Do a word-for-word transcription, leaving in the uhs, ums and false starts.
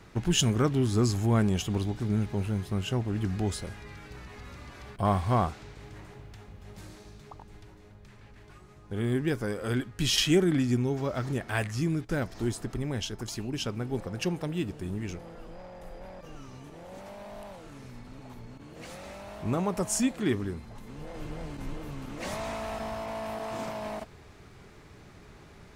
Пропущен награду за звание, чтобы разблокировать сначала победить босса. Ага. Ребята, пещеры ледяного огня. Один этап, то есть ты понимаешь, это всего лишь одна гонка. На чем он там едет-то, я не вижу. На мотоцикле, блин.